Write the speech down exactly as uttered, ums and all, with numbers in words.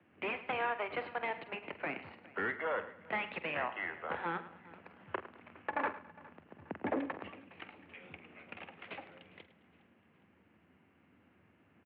Yes, they are. They just went out to meet the press. Very good. Thank you, Bill. Thank you. Bye. Uh-huh.